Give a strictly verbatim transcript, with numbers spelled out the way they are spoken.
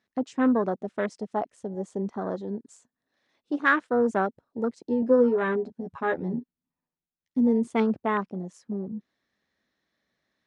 I trembled at the first effects of this intelligence. He half rose up, looked eagerly round the apartment, and then sank back in a swoon.